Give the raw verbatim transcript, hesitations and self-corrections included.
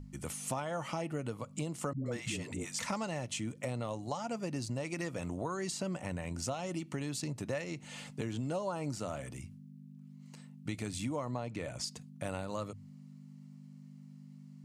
The fire hydrant of information is coming at you, and a lot of it is negative and worrisome and anxiety-producing. Today, there's no anxiety because you are my guest, and I love it.